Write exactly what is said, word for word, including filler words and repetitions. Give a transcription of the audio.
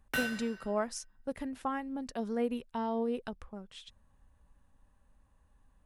In due course, the confinement of Lady Aoi approached.